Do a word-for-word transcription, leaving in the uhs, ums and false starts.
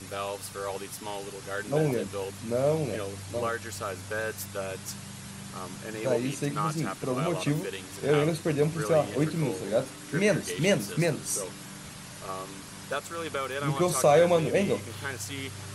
valves for all these small little garden beds and build não, you know, não. larger size beds that um, enable me to not have to buy a lot of fittings and have really integral menos, menos, menos. So um, that's really about it. I want to talk about you can kind of see